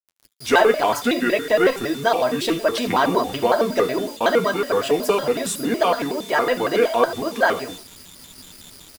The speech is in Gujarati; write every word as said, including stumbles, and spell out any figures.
જ્યારે કાસ્ટિંગ ડિરેક્ટરે ફિલ્મના ઓડિશન પછી મારું અભિવાદન કર્યું અને મને પ્રશંસા કરી સ્મિત આપ્યું ત્યારે મને અદ્ભુત લાગ્યું.